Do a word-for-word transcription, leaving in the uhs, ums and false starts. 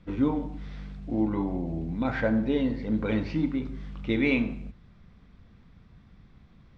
Yo, o machandens, en principi, que ven